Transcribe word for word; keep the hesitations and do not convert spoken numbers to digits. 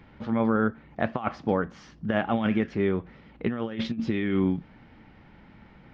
from over at Fox Sports that I want to get to in relation to